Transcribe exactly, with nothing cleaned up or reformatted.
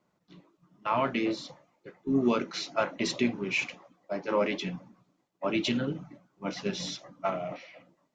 Nowadays, the two works are distinguished by their origin: original versus uh,